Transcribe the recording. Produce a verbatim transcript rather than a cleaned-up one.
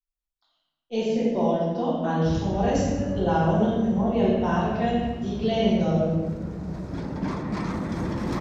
È sepolto al Forest Lawn Memorial Park di Glendale.